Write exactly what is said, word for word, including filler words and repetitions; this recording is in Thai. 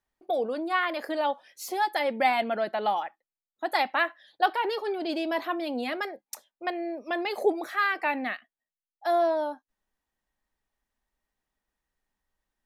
ปู่รุ่นย่าเนี่ยคือเราเชื่อใจแบรนด์มาโดยตลอดเข้าใจปะแล้วการที่คุณอยู่ดีๆมาทำอย่างเงี้ยมันมันมันไม่คุ้มค่ากันน่ะเออ